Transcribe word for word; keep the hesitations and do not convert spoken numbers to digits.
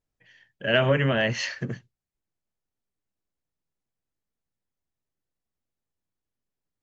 Era bom demais.